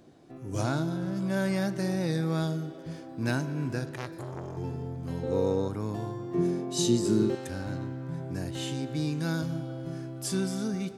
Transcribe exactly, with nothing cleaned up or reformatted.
我が家ではなんだかこの頃静かな日々が続いて